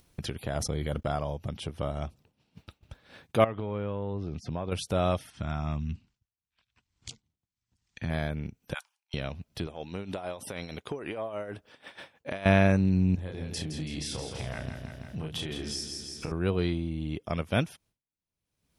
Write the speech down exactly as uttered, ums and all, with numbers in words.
enter the castle. You got to battle a bunch of uh, gargoyles and some other stuff, um, and that, you know, do the whole moon dial thing in the courtyard, and head into the Soul Cairn, which is a really uneventful